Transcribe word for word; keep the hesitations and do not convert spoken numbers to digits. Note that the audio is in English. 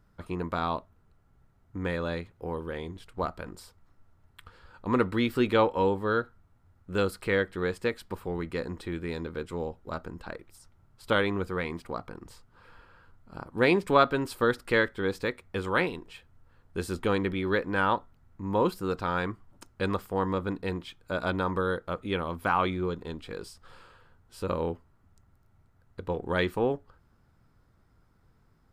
talking about melee or ranged weapons. I'm going to briefly go over those characteristics before we get into the individual weapon types, starting with ranged weapons. Uh, ranged weapons' first characteristic is range. This is going to be written out most of the time in the form of an inch, a number, of, you know, a value in inches. So a bolt rifle